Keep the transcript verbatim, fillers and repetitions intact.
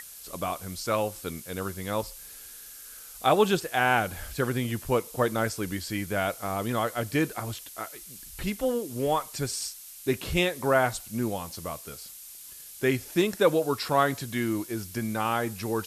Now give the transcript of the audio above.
about himself and, and everything else. I will just add to everything you put quite nicely, B C, that, um, you know, I, I did, I was, I, people want to, they can't grasp nuance about this. They think that what we're trying to do is deny George